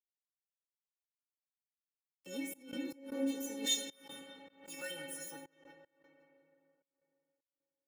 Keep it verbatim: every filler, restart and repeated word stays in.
Если люди учатся лишь одному, не бояться судьбы.